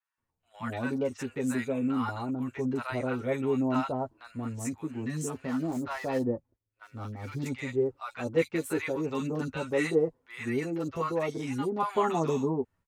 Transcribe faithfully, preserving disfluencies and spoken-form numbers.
Modular kitchen design ನಾನು ಅನ್ಕೊಂಡಿದ್ದ ಥರ ಇರಲ್ವೇನೋ ಅಂತ ನನ್ನ ಮನಸ್ಸಿಗೆ ಒಂದೇ ಸಮಯ ಅನಿಸ್ತಾ ಇದೆ. ನನ್ನ ಅಭಿರುಚಿಗೆ ಅದಕ್ಕೆ ಸರಿ ಹೊಂದುವಂಥದ್ದಲ್ಲದೆ ಬೇರೆ ಎಂಥದ್ದು ಆದರೆ ಏನಪ್ಪ ಮಾಡೋದು?